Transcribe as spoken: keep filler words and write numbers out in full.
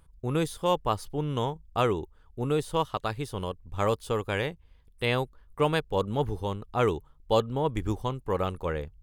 ঊনৈশ শ পঁচপন্ন আৰু ঊনৈশ শ সাতাশী চনত ভাৰত চৰকাৰে তেওঁক ক্ৰমে পদ্মভূষণ আৰু পদ্ম বিভূষণ প্ৰদান কৰে।